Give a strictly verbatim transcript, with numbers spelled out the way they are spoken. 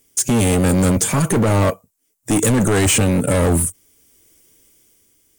scheme, and then talk about the integration of